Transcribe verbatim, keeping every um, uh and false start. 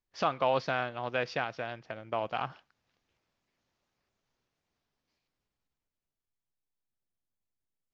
上高山，然后再下山才能到达。